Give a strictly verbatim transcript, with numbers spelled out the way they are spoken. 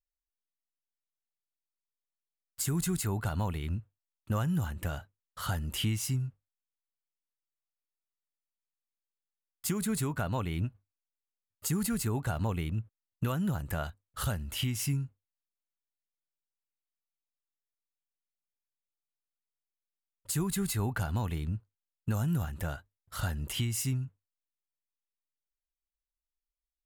九九九感冒灵，暖暖的，很贴心。九九九感冒灵，九九九感冒灵，暖暖的，很贴心。九九九感冒灵，暖暖的，很贴心。